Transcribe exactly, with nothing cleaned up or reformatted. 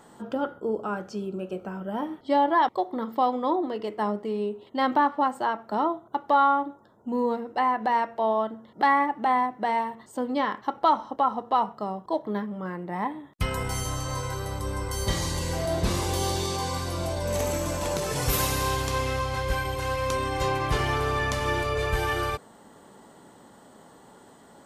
.org mấy cái tàu ra giờ ra cốc nào phong nó mấy cái tàu thì nam ba WhatsApp có apong mùa ba ba pon ba ba ba số nhà hấp bỏ hấp bỏ hấp bỏ có cốc nàng màn ra